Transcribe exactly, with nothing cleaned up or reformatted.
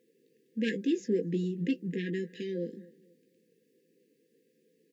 But this would be Big Brother power.